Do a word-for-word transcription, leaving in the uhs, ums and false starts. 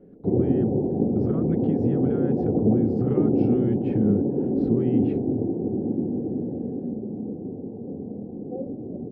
коли зрадники з'являються, коли зраджують своїй